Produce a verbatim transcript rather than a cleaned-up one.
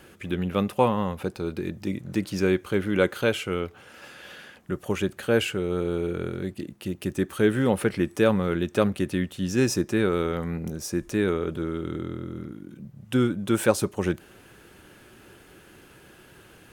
depuis deux mille vingt-trois. Hein, en fait, dès, dès, dès qu'ils avaient prévu la crèche, euh, le projet de crèche euh, qui, qui était prévu, en fait, les termes, les termes qui étaient utilisés, c'était, euh, c'était euh, de, de, de faire ce projet de